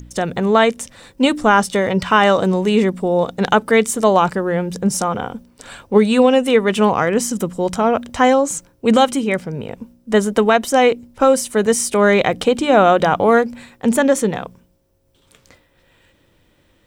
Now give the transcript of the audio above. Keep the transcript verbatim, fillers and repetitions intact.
system and lights, new plaster and tile in the leisure pool, and upgrades to the locker rooms and sauna. Were you one of the original artists of the pool t- tiles? We'd love to hear from you. Visit the website post for this story at k t o o dot org and send us a note.